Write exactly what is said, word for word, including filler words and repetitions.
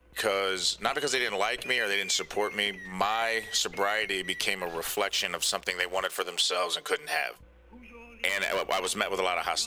because not because they didn't like me or they didn't support me. My sobriety became a reflection of something they wanted for themselves and couldn't have. And I was met with a lot of hostility.